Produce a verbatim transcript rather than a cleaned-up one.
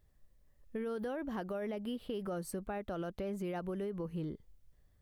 ৰদৰ ভাগৰ লাগি সেই গছজোপাৰ তলতে জিৰাবলৈ বহিল